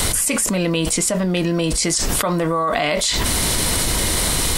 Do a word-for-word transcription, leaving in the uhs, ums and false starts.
six millimeters, seven millimeters from the raw edge.